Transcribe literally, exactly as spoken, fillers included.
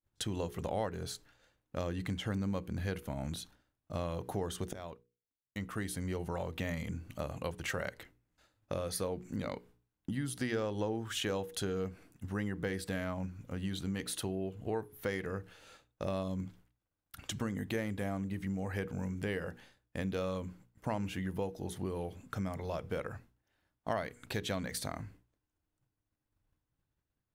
too low for the artist, uh, you can turn them up in the headphones, uh, of course, without increasing the overall gain uh, of the track. Uh, so, you know, use the uh, low shelf to bring your bass down, uh, use the mix tool or fader um, to bring your gain down and give you more headroom there. And uh, promise you your vocals will come out a lot better. All right, catch y'all next time.